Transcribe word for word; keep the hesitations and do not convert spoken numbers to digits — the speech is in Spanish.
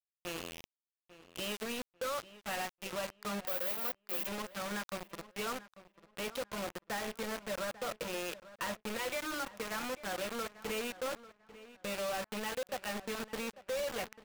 que, que he visto para que igual concordemos, que lleguemos a una conclusión. De hecho, como te estaba diciendo hace rato, eh, al final ya no nos quedamos a ver los créditos, pero al final de esta canción triste, la que